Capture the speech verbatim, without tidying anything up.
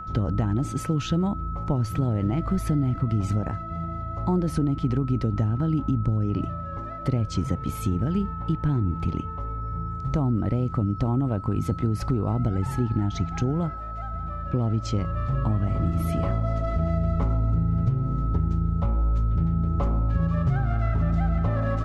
To danas slušamo poslao je neko sa nekog izvora. Onda su neki drugi dodavali i bojili, treći zapisivali i pamtili. Tom rekom tonova koji zapljuskuju obale svih naših čula plovit će ova emisija.